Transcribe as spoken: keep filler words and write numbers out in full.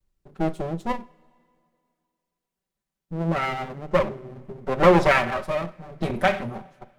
cư trú trước, nhưng mà như vậy về lâu dài họ sẽ tìm cách của họ